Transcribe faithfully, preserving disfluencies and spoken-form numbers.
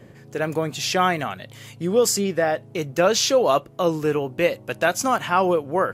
that I'm going to shine on it. You will see that it does show up a little bit, but that's not how it works.